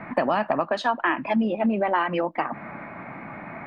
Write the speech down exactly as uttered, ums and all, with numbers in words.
แต่ว่าแต่ว่าก็ชอบอ่านถ้ามีถ้ามีเวลามีโอกาส